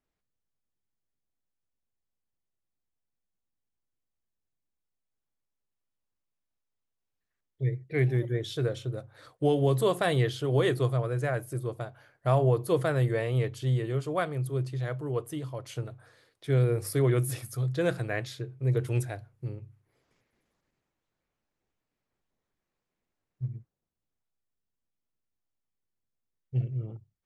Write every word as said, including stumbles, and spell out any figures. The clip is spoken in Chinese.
对对对对，是的，是的，我我做饭也是，我也做饭，我在家里自己做饭。然后我做饭的原因也之一，也就是外面做的其实还不如我自己好吃呢。就所以我就自己做，真的很难吃那个中餐。嗯嗯嗯嗯。